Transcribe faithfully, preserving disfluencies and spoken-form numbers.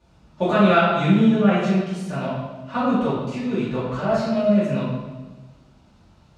他にはユニ沼イジュン喫茶のハムとキュウリとからしマヨネーズの